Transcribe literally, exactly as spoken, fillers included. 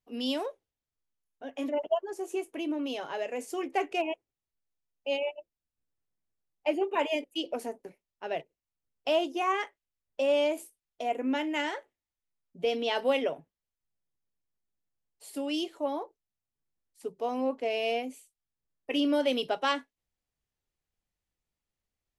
mío. En realidad no sé si es primo mío. A ver, resulta que eh, es un pariente, sí, o sea, a ver, ella es hermana de mi abuelo. Su hijo, supongo que es primo de mi papá.